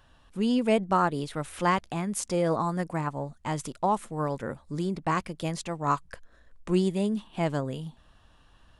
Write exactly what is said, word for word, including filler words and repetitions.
Three red bodies were flat and still on the gravel as the off-worlder leaned back against a rock, breathing heavily.